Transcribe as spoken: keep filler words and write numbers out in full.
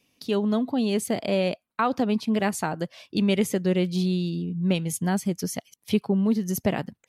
que eu não conheça é altamente engraçada e merecedora de memes nas redes sociais. Fico muito desesperada.